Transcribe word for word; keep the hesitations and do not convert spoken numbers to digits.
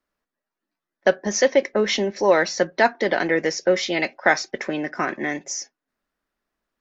The Pacific Ocean floor subducted under this oceanic crust between the continents.